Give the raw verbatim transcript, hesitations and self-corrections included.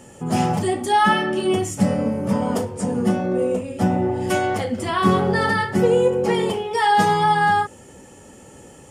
The darkest what to be, and I'm not peeping up.